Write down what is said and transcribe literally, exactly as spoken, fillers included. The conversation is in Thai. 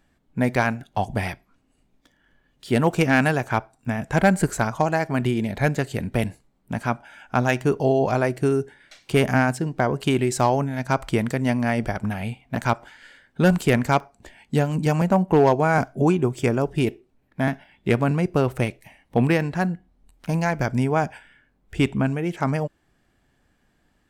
ในการออกแบบเขียน โอ เค อาร์ นั่นแหละครับนะถ้าท่านศึกษาข้อแรกมาดีเนี่ยท่านจะเขียนเป็นนะครับอะไรคือ O อะไรคือ เค อาร์ ซึ่งแปลว่า Key Result เนี่ยนะครับเขียนกันยังไงแบบไหนนะครับเริ่มเขียนครับยังยังไม่ต้องกลัวว่าอุ๊ยเดี๋ยวเขียนแล้วผิดนะเดี๋ยวมันไม่เพอร์เฟกต์ผมเรียนท่านง่ายๆแบบนี้ว่าผิดมันไม่ได้ทำให้